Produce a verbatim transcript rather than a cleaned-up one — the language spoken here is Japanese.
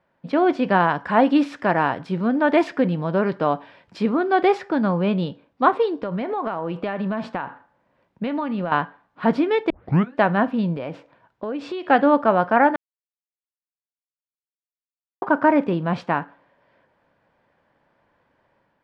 ジョージが会議室から自分のデスクに戻ると、自分のデスクの上にマフィンとメモが置いてありました。メモには、初めて作ったマフィンです。美味しいかどうかわからないと書かれていました。